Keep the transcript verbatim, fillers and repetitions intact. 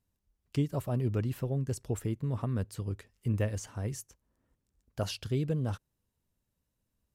geht auf eine Überlieferung des Propheten Mohammed zurück, in der es heißt: Das Streben nach